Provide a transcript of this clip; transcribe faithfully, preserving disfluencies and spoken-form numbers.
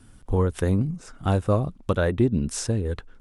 Poor things, I thought, but I didn't say it.